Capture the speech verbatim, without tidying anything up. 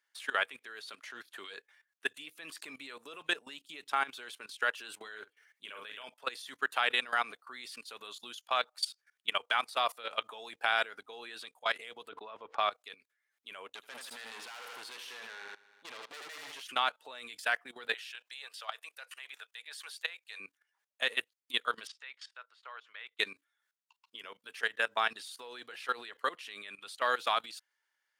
It's true. I think there is some truth to it. The defense can be a little bit leaky at times. There's been stretches where, you know, they don't play super tight in around the crease, and so those loose pucks, you know, bounce off a, a goalie pad, or the goalie isn't quite able to glove a puck, and, you know, a defenseman is out of position, or, you know, maybe just not playing exactly where they should be. And so I think that's maybe the biggest mistake, and it, or mistakes that the Stars make. And, you know, the trade deadline is slowly but surely approaching, and the Stars obviously